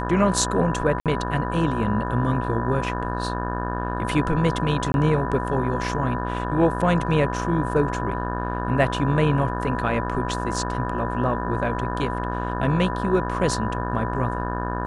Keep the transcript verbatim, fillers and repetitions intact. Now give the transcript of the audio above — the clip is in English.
Do not scorn to admit an alien among your worshippers. If you permit me to kneel before your shrine, you will find me a true votary, and that you may not think I approach this temple of love without a gift, I make you a present of my brother.